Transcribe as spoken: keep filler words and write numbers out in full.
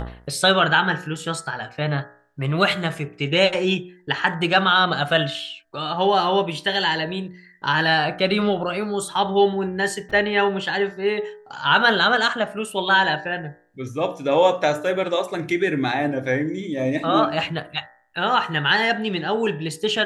السايبر ده عمل فلوس يا اسطى على قفانا من واحنا في ابتدائي لحد جامعه ما قفلش. هو هو بيشتغل على مين؟ على كريم وابراهيم واصحابهم والناس التانية ومش عارف ايه. عمل عمل احلى فلوس والله على قفانا. بالظبط، ده هو بتاع السايبر ده اصلا كبر معانا، فاهمني؟ يعني احنا اه احنا اه احنا معانا يا ابني من اول بلاي ستيشن